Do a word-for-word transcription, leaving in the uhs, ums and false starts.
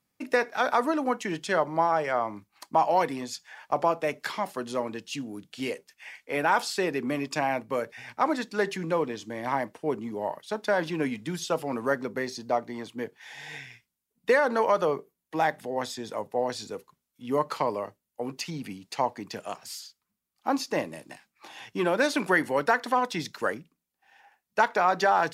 think that I, I really want you to tell my um my audience about that comfort zone that you would get. And I've said it many times, but I'm gonna just let you know this, man, how important you are. Sometimes, you know, you do stuff on a regular basis, Doctor Ian Smith. There are no other Black voices or voices of your color on T V talking to us. Understand that now. You know, there's some great voices. Doctor Fauci's great. Doctor Ajay